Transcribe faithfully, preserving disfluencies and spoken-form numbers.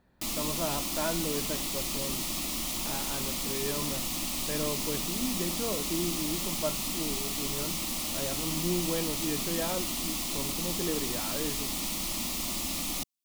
estamos adaptando esa situación a, a nuestro idioma. Pero pues sí, de hecho, sí, sí, comparto tu opinión. Allá son muy buenos y de hecho ya son como celebridades.